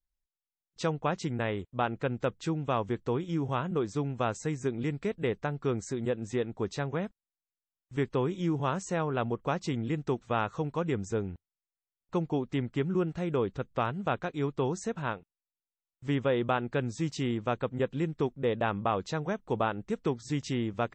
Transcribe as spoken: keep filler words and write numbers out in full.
Trong quá trình này, bạn cần tập trung vào việc tối ưu hóa nội dung và xây dựng liên kết để tăng cường sự nhận diện của trang web. Việc tối ưu hóa S E O là một quá trình liên tục và không có điểm dừng. Công cụ tìm kiếm luôn thay đổi thuật toán và các yếu tố xếp hạng. Vì vậy bạn cần duy trì và cập nhật liên tục để đảm bảo trang web của bạn tiếp tục duy trì và